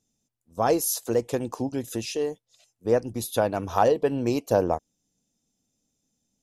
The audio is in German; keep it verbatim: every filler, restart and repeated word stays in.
Weißflecken-Kugelfische werden bis zu einem halben Meter lang.